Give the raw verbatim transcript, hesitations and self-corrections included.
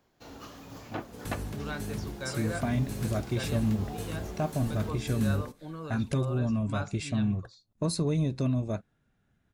So you find vacation mode. Tap on vacation mode and toggle on vacation mode. Also, when you turn on vacation